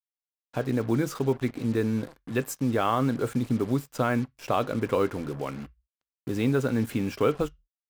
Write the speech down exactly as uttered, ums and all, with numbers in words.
hat in der Bundesrepublik in den letzten Jahren im öffentlichen Bewusstsein stark an Bedeutung gewonnen. Wir sehen das an den vielen Stolpersteinen,